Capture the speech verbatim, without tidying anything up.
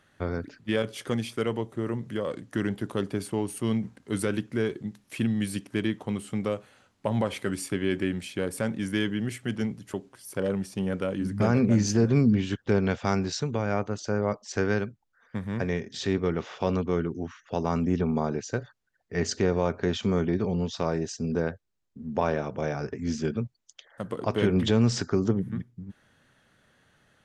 Evet. Diğer çıkan işlere bakıyorum. Ya görüntü kalitesi olsun, özellikle film müzikleri konusunda bambaşka bir seviyedeymiş ya. Sen izleyebilmiş miydin? Çok sever misin ya da Yüzüklerin Ben Efendisi'ni? izledim Yüzüklerin Efendisi'ni. Bayağı da seve- severim. Hı hı. Hani şey böyle fanı böyle uf falan değilim maalesef. Eski ev arkadaşım öyleydi. Onun sayesinde bayağı bayağı izledim. Ha, ba- be- Atıyorum bi- canı sıkıldı. Hı hı.